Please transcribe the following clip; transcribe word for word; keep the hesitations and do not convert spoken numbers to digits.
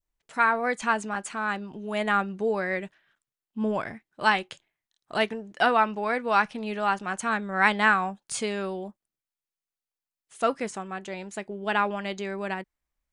prioritize my time when I'm bored more. Like, like, oh, I'm bored. Well, I can utilize my time right now to focus on my dreams, like what I want to do or what I